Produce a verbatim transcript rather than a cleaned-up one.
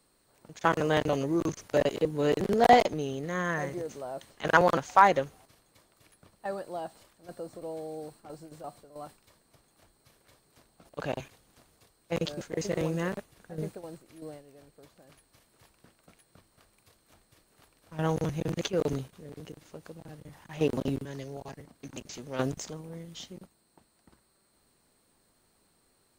I'm trying to land on the roof, but it wouldn't let me. Nice. I did left. And I want to fight him. I went left. I'm at those little houses off to the left. Okay. Thank uh, you for saying that. I think the ones that you landed in the first time. I don't want him to kill me. Let me get the fuck up out of here. I hate when you run in water. It makes you run slower and shit.